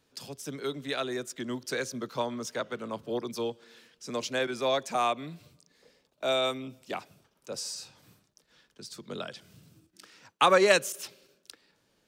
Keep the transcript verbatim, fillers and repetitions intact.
trotzdem irgendwie alle jetzt genug zu essen bekommen. Es gab ja dann noch Brot und so, das wir noch schnell besorgt haben. Ähm, ja, das, das tut mir leid. Aber jetzt